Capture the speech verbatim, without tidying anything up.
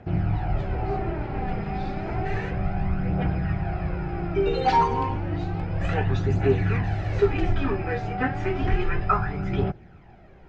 Следующая зверка – Софийский университет Святый Климент Охридский.